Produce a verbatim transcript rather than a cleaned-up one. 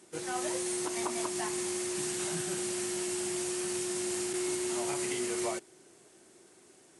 I'll have to give you the right.